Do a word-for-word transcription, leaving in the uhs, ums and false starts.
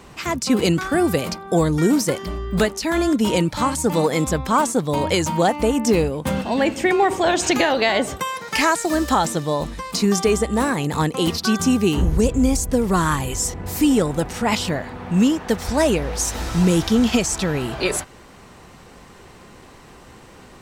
had to improve it or lose it. But turning the impossible into possible is what they do. Only three more floors to go, guys. Castle Impossible, Tuesdays at nine on H G T V. Witness the rise. Feel the pressure. Meet the players making history. It's